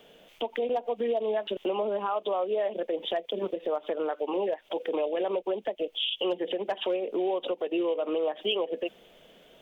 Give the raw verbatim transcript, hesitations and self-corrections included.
porque en la cotidianidad no hemos dejado todavía de repensar qué es lo que se va a hacer en la comida, porque mi abuela me cuenta que en el sesenta fue hubo otro periodo también así, en el setenta